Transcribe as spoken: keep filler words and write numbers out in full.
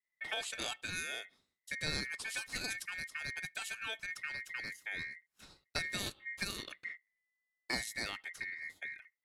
Push it up here. Today it is a really tiny, tiny, but it doesn't open tiny, tiny thing. And that good is the opportunity for you.